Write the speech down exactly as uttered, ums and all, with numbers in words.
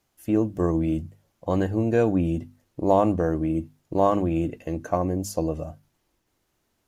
field burrweed, onehunga weed, lawn burrweed, lawnweed and common soliva.